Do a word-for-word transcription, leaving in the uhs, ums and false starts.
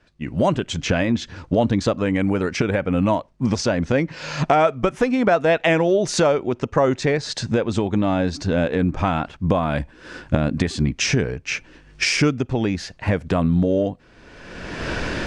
You want it to change, wanting something and whether it should happen or not, the same thing. Uh, but thinking about that, and also with the protest that was organised uh, in part by uh, Destiny Church, should the police have done more?